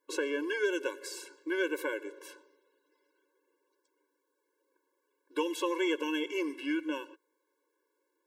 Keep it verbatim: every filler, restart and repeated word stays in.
och säger nu är det dags, nu är det färdigt. De som redan är inbjudna